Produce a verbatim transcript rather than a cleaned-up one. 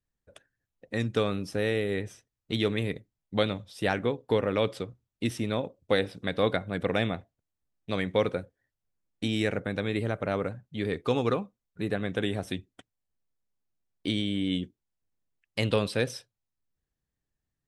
Entonces, y yo me dije, bueno, si algo, corre el Oxxo. Y si no, pues me toca, no hay problema, no me importa. Y de repente me dije la palabra. Y yo dije, ¿cómo, bro? Literalmente le dije así. Y entonces,